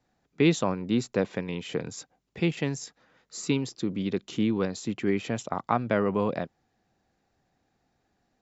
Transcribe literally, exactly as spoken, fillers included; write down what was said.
Based on these definitions, patience seems to be the key when situations are unbearable and